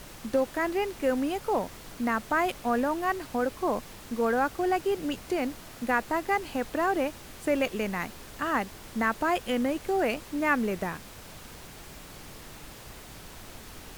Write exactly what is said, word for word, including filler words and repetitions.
ᱫᱳᱠᱟᱱ ᱨᱮᱱ ᱠᱟᱹᱢᱤᱭᱟᱹ ᱠᱚ ᱱᱟᱯᱟᱭ ᱚᱞᱚᱝᱼᱟᱱ ᱦᱚᱲ ᱠᱚ ᱜᱚᱲᱚ ᱟᱠᱚ ᱞᱟᱹᱜᱤᱫ ᱢᱤᱫᱴᱟᱝ ᱜᱟᱛᱟᱜᱟᱱ ᱦᱮᱯᱨᱟᱣ ᱨᱮ ᱥᱮᱞᱮᱫ ᱞᱮᱱᱟᱭ ᱟᱨ ᱱᱟᱯᱟᱭ ᱟᱹᱱᱟᱹᱭᱠᱟᱹᱣᱮ ᱧᱟᱢ ᱞᱮᱫᱟ ᱾